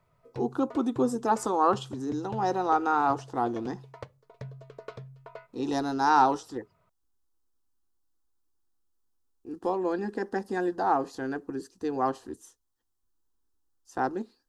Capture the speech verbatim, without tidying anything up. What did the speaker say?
O campo de concentração Auschwitz, ele não era lá na Austrália, né? Ele era na Áustria. Em Polônia, que é pertinho ali da Áustria, né? Por isso que tem o Auschwitz, sabe?